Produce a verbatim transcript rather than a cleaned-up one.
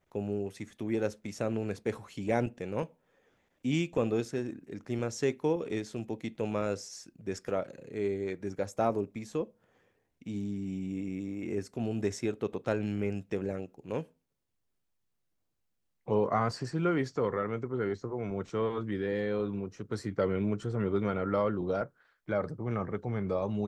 como si estuvieras pisando un espejo gigante, ¿no? Y cuando es el, el clima seco es un poquito más descra- eh, desgastado el piso y es como un desierto totalmente blanco, ¿no? O, ah, sí, sí lo he visto. Realmente pues he visto como muchos videos, muchos, pues sí, también muchos amigos me han hablado del lugar. La verdad que me lo han recomendado mucho.